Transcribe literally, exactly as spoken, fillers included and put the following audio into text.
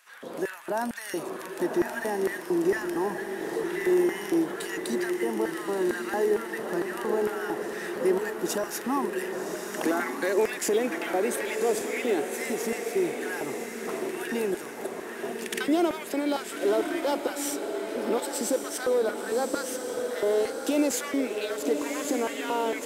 de los grandes festivales a nivel mundial, ¿no? Eh, que aquí también, bueno, en la radio en español, bueno, hemos escuchado su nombre. Claro, es un excelente guitarrista de toda su línea. Sí, sí, sí, claro. Muy lindo. Mañana vamos a tener las, las regatas. No sé si sepas algo de las regatas. Eh, ¿Quiénes son los que conocen allá en